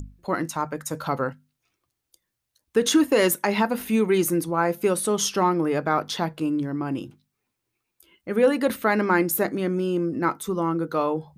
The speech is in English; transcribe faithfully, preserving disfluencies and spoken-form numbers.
important topic to cover. The truth is, I have a few reasons why I feel so strongly about checking your money. A really good friend of mine sent me a meme not too long ago